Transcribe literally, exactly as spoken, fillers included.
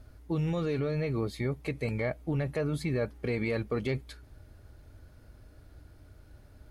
un modelo de negocio que tenga una caducidad previa al proyecto.